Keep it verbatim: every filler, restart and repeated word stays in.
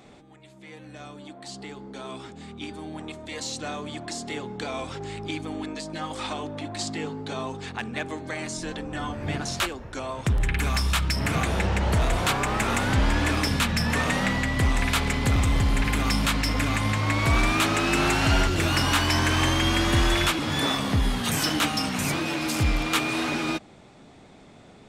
When you feel low, you can still go. Even when you feel slow, you can still go. Even when there's no hope, you can still go. I never answer to no, man, I still go. Go, go, go, go, go, go, go, go, go, go, go.